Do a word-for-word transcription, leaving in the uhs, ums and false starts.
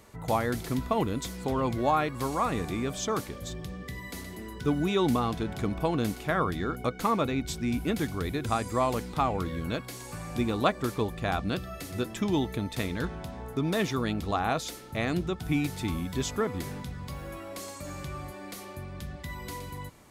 required components for a wide variety of circuits. The wheel-mounted component carrier accommodates the integrated hydraulic power unit, the electrical cabinet, the tool container, the measuring glass, and the P T distributor.